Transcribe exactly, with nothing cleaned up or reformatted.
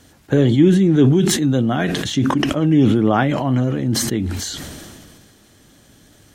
Per using the woods in the night, she could only rely on her instincts.